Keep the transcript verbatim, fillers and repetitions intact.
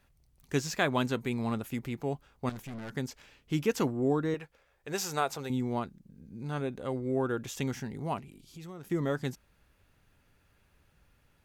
because this guy winds up being one of the few people, one of the few Americans, he gets awarded, and this is not something you want, not an award or distinguishment you want. He, he's one of the few Americans